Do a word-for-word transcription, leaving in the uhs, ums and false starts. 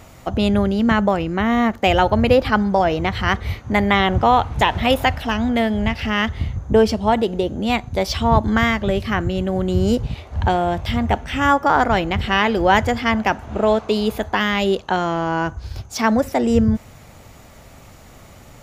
เมนูนี้มาบ่อยมากแต่เราก็ไม่ได้ทำบ่อยนะคะนานๆก็จัดให้สักครั้งหนึ่งนะคะโดยเฉพาะเด็กๆเนี่ยจะชอบมากเลยค่ะเมนูนี้เอ่อทานกับข้าวก็อร่อยนะคะหรือว่าจะทานกับโรตีสไตล์เอ่อชาวมุสลิม